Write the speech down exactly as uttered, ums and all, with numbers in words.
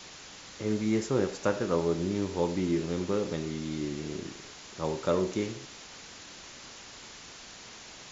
and we also have started our new hobby you remember when we our karaoke